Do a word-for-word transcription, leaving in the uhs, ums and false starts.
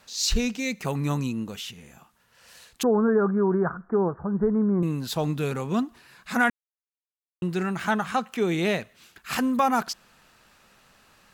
세계 경영인 것이에요. 저 오늘 여기 우리 학교 선생님인 성도 여러분, 하나님들은 한 학교에 한 반 학생